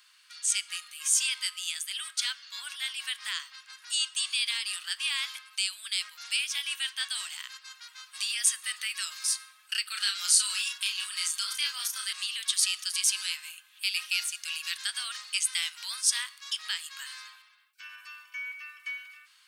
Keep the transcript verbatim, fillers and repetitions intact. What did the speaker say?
setenta y siete días de lucha por la libertad. Itinerario radial de una epopeya libertadora. Día setenta y dos. Recordamos hoy, el lunes dos de agosto de mil ochocientos diecinueve. El Ejército Libertador está en Bonza y Paipa.